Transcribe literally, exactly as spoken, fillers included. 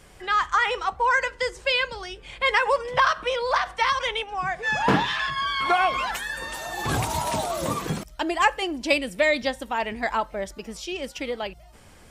Not, I am a part of this family, and I will not be left out anymore. No! I mean, I think Jane is very justified in her outburst because she is treated like